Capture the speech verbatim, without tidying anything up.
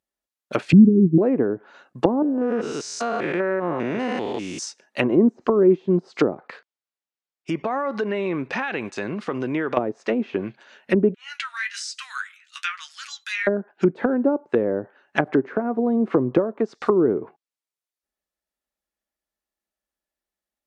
A few days later, Bond and inspiration struck. He borrowed the name Paddington from the nearby station and began to write a story about a little bear who turned up there after traveling from darkest Peru.